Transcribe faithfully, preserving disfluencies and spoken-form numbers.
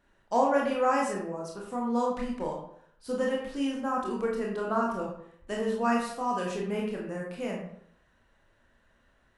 Already risen was, but from low people, so that it pleased not Ubertin Donato that his wife's father should make him their kin.